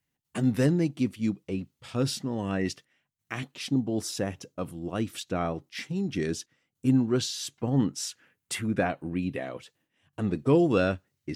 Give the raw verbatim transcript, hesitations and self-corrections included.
And then they give you a personalized, actionable set of lifestyle changes in response to that readout. And the goal there is